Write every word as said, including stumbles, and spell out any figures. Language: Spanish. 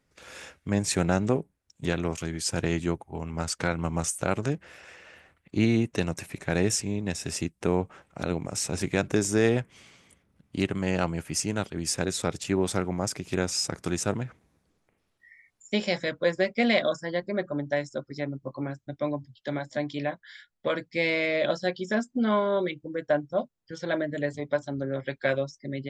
mencionando. Ya lo revisaré yo con más calma más tarde y te notificaré si necesito algo más. Así que antes de irme a mi oficina a revisar esos archivos, ¿algo más que quieras actualizarme? Sí, jefe, pues de que le, o sea, ya que me comenta esto, pues ya me, un poco más, me pongo un poquito más tranquila, porque, o sea, quizás no me incumbe tanto, yo solamente le estoy pasando los recados que me